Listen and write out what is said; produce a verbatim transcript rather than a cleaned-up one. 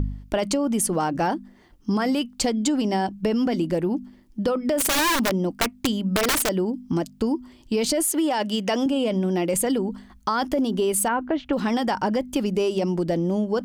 ಪ್ರಚೋದಿಸುವಾಗ, ಮಲಿಕ್ ಛಜ್ಜುವಿನ ಬೆಂಬಲಿಗರು ದೊಡ್ಡ ಸೈನ್ಯವನ್ನು ಕಟ್ಟಿ ಬೆಳೆಸಲು ಮತ್ತು ಯಶಸ್ವಿಯಾಗಿ ದಂಗೆಯನ್ನು ನಡೆಸಲು ಆತನಿಗೆ ಸಾಕಷ್ಟು ಹಣದ ಅಗತ್ಯವಿದೆ ಎಂಬುದನ್ನು ಒತ್ತಿ